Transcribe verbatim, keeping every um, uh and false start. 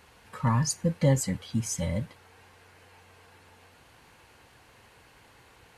"Cross the desert," he said.